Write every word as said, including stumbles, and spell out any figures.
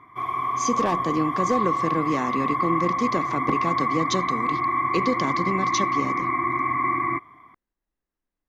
Si tratta di un casello ferroviario riconvertito a fabbricato viaggiatori e dotato di marciapiede.